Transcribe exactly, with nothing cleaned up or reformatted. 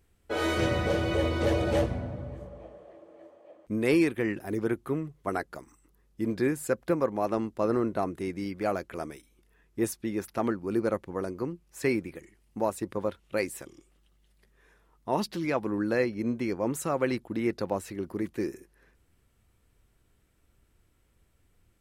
நேயர்கள் அனைவருக்கும் வணக்கம். இன்று செப்டம்பர் மாதம் பதினொன்றாம் தேதி வியாழக்கிழமை. எஸ் பி எஸ் தமிழ் ஒலிபரப்பு வழங்கும் செய்திகள். வாசிப்பவர் ரைசல். ஆஸ்திரேலியாவில் உள்ள இந்திய வம்சாவளி குடியேற்றவாசிகள் குறித்து